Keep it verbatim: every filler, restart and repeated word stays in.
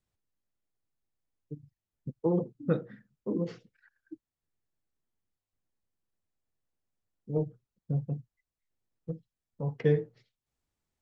Oh, oh, oh. Ok.